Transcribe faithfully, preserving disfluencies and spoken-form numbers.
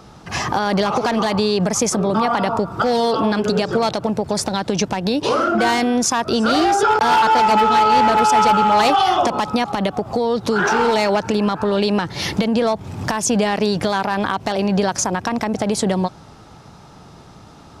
Uh, dilakukan gladi bersih sebelumnya pada pukul enam tiga puluh ataupun pukul setengah tujuh pagi, dan saat ini uh, apel gabungan ini baru saja dimulai tepatnya pada pukul tujuh lewat lima puluh lima, dan di lokasi dari gelaran apel ini dilaksanakan kami tadi sudah